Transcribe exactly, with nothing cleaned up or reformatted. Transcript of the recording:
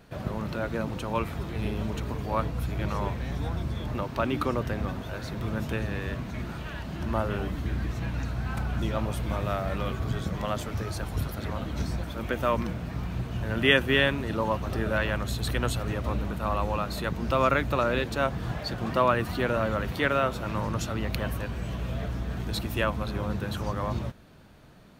Pero bueno, todavía queda mucho golf y mucho por jugar, así que no, no pánico no tengo, es simplemente eh, mal, digamos, mala, pues eso, mala suerte que sea justo esta semana. Pues he empezado en el diez bien y luego a partir de ahí ya no sé, es que no sabía por dónde empezaba la bola. Si apuntaba recto a la derecha, si apuntaba a la izquierda iba a la izquierda, o sea, no, no sabía qué hacer. Desquiciados básicamente, es como acabamos.